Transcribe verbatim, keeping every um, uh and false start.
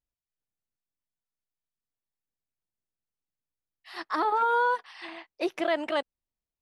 Ah, ih keren keren.